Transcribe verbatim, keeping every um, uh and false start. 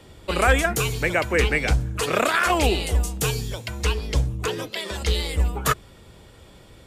¿Con rabia? Venga pues, venga. ¡Rau!